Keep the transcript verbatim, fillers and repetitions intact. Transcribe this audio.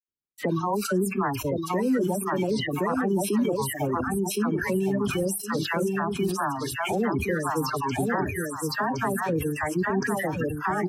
The Whole Foods Market, your destination for unseated steaks, from premium gifts and choice toppings and appearances of the best. Stop by Foods and protect with prime